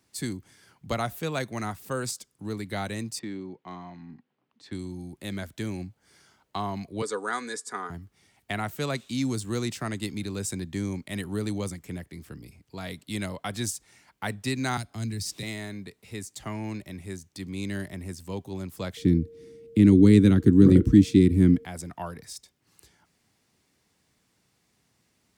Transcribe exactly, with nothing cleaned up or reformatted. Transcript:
too. But I feel like when I first really got into um, to M F Doom um, was around this time. And I feel like E was really trying to get me to listen to Doom, and it really wasn't connecting for me. Like, you know, I just, I did not understand his tone and his demeanor and his vocal inflection in a way that I could really right. appreciate him as an artist.